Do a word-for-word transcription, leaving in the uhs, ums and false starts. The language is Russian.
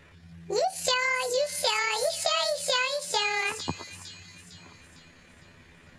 Еще, еще, еще, еще, еще.